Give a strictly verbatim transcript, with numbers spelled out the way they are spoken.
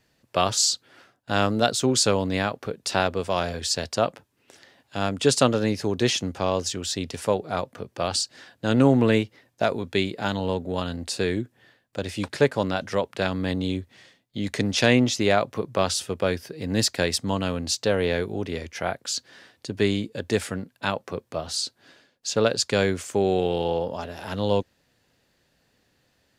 bus. Um, that's also on the Output tab of I O Setup. Um, just underneath Audition Paths, you'll see Default Output Bus. Now normally that would be Analog one and two, but if you click on that drop-down menu, you can change the output bus for both, in this case, mono and stereo audio tracks to be a different output bus. So let's go for I don't know, analog.